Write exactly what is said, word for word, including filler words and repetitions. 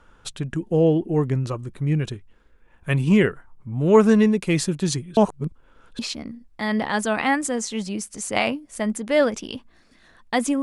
to all organs of the community. And here, more than in the case of disease, and as our ancestors used to say, sensibility. As he